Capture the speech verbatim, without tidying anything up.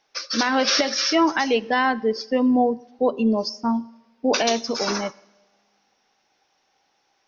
Ma réflexion à l'égard de ce mot trop innocent pour être honnête.